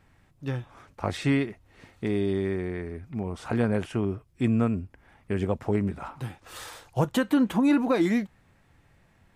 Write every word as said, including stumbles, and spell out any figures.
네. 다시 이, 뭐 살려낼 수 있는 여지가 보입니다. 네. 어쨌든 통일부가